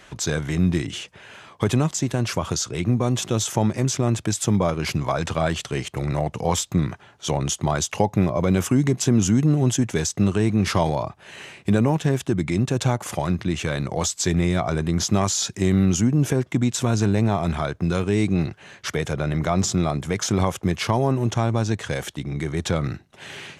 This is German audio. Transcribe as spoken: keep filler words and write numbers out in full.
Sehr windig. Heute Nacht zieht ein schwaches Regenband, das vom Emsland bis zum Bayerischen Wald reicht, Richtung Nordosten. Sonst meist trocken, aber in der Früh gibt's im Süden und Südwesten Regenschauer. In der Nordhälfte beginnt der Tag freundlicher, in Ostseenähe allerdings nass. Im Süden fällt gebietsweise länger anhaltender Regen. Später dann im ganzen Land wechselhaft mit Schauern und teilweise kräftigen Gewittern.